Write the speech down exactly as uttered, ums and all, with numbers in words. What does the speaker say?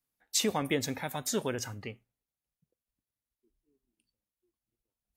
七环变成开发智慧的场地。